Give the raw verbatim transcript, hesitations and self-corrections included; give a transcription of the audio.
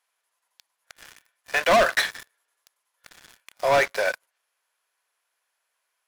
and dark. I like that.